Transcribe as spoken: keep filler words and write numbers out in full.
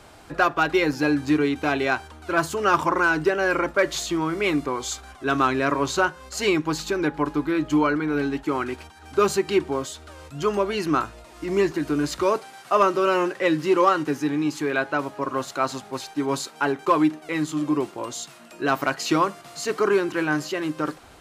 Etapa diez del Giro de Italia. Tras una jornada llena de repechos y movimientos, la maglia rosa sigue en posición del portugués Joao Almeida del Deceuninck. Dos equipos, Jumbo-Visma y Mitchelton Scott, abandonaron el Giro antes del inicio de la etapa por los casos positivos al COVID en sus grupos. La fracción se corrió entre Lanciani y Tortoni.